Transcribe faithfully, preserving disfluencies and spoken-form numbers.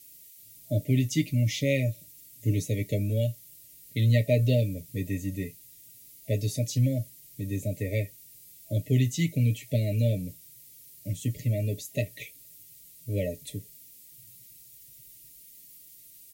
En politique, mon cher, vous le savez comme moi, il n'y a pas d'hommes, mais des idées. Pas de sentiments, mais des intérêts. En politique, on ne tue pas un homme, on supprime un obstacle. Voilà tout.